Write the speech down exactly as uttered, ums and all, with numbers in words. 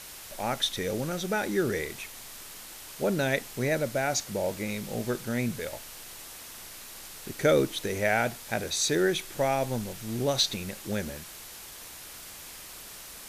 oxtail when I was about your age. One night, we had a basketball game over at Grainville. The coach they had had a serious problem of lusting at women.